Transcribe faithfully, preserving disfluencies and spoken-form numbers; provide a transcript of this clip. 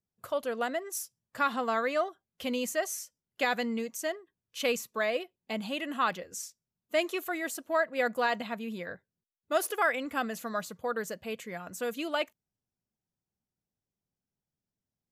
Coulter Lemons, Kahalariel, Kinesis, Gavin Knutson, Chase Bray, and Hayden Hodges. Thank you for your support. We are glad to have you here. Most of our income is from our supporters at Patreon, so if you like